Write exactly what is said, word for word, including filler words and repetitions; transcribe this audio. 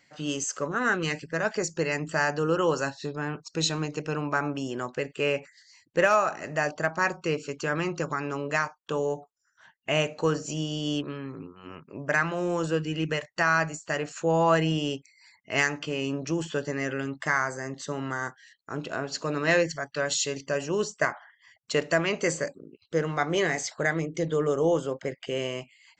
Capisco, mamma mia, che però che esperienza dolorosa, spe- specialmente per un bambino, perché però eh, d'altra parte effettivamente quando un gatto è così mm, bramoso di libertà, di stare fuori, è anche ingiusto tenerlo in casa, insomma, a un- a- secondo me avete fatto la scelta giusta. Certamente se- per un bambino è sicuramente doloroso perché